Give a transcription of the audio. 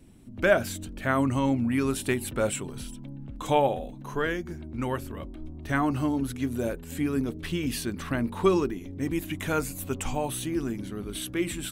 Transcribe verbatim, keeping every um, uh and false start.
Best Townhome Real Estate Specialist. Call Craig Northrup. Townhomes give that feeling of peace and tranquility. Maybe it's because it's the tall ceilings or the spacious